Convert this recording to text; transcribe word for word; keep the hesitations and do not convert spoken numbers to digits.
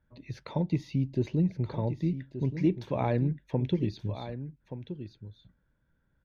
ist County Seat des Lincoln County und lebt vor allem vom Tourismus.